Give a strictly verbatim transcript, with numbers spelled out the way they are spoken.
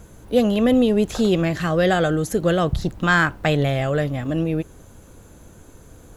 อย่างนี้มันมีวิธีไหมคะเวลาเรารู้สึกว่าเราคิดมากไปแล้วอะไรเงี้ยมันมี